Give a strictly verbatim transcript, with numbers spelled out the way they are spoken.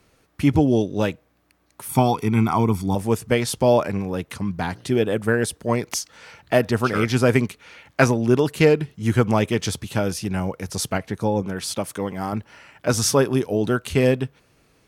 people will like fall in and out of love with baseball and like come back to it at various points at different sure. ages. I think as a little kid, you can like it just because, you know, it's a spectacle and there's stuff going on. As a slightly older kid,